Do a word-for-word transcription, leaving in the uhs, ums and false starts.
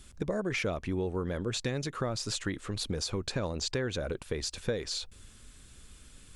The barber shop, you will remember, stands across the street from Smith's Hotel and stares at it face to face.